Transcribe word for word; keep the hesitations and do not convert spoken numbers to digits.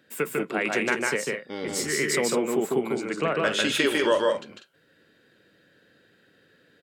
football page, and that's, that's it. Mm. It's, it's, it's on all four corners of the globe. And she feels wronged.